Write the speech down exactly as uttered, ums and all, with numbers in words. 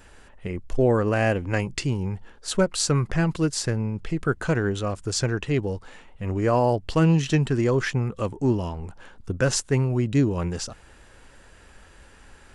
A poor lad of nineteen swept some pamphlets and paper cutters off the center table, and we all plunged into the ocean of oolong, the best thing we do on this island.